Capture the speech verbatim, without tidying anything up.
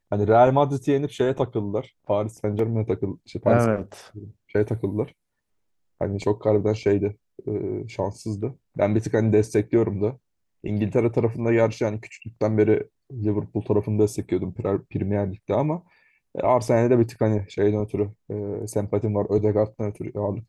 Hani Real Madrid'i yenip şeye takıldılar. Paris Saint-Germain'e takıl şey Paris Evet. şeye takıldılar. Hani çok harbiden şeydi. e, şanssızdı. Ben bir tık hani destekliyorum da. İngiltere tarafında gerçi yani küçüklükten beri Liverpool tarafını destekliyordum Pre- Premier Lig'de ama e, Arsenal'de bir tık hani şeyden ötürü e, sempatim var. Ødegaard'dan ötürü ağırlıklı